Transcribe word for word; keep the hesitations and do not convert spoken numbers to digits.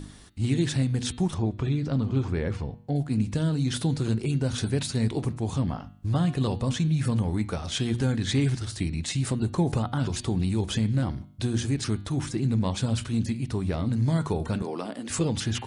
Hier is hij met spoed geopereerd aan de rugwervel. Ook in Italië stond er een eendagse wedstrijd op het programma. Michael Passini van Orica schreef daar de zeventigste editie van de Coppa Arostoni op zijn naam. De Zwitser troefde in de massasprint de Italianen Marco Canola en Francesco